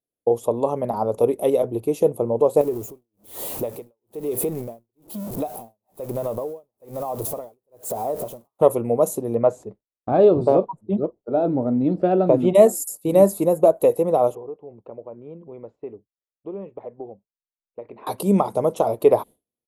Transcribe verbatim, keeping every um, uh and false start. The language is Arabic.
اوصل لها من على طريق اي ابلكيشن، فالموضوع سهل الوصول. لكن لو قلت لي فيلم امريكي، لا، محتاج ان انا ادور، محتاج ان انا اقعد اتفرج عليه ثلاث ساعات عشان اعرف الممثل اللي مثل. ايوه فاهم بالظبط قصدي؟ بالظبط، لا المغنيين فعلا. ففي ناس في ناس في ناس بقى بتعتمد على شهرتهم كمغنيين ويمثلوا، دول أنا مش بحبهم. لكن حكيم ما اعتمدش على كده.